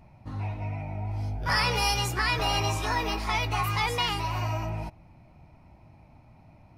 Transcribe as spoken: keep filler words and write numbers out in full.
My man is my man is your man, her that's her man.